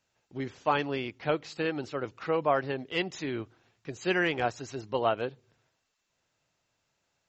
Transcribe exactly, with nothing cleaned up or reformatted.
we've finally coaxed him and sort of crowbarred him into considering us as his beloved.